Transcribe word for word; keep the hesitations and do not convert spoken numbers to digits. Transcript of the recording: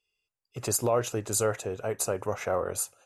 It is largely deserted outside rush hours,